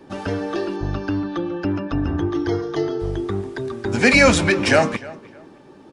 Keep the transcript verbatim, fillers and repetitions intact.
The video's a bit jumpy.